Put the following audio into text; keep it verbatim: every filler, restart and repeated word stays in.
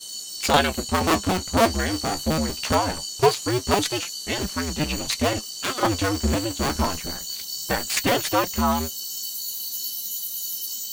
Sign up for promo code PROGRAM for a four-week trial, plus free postage and free digital stamp. No long-term commitments or contracts. That's stamps dot com.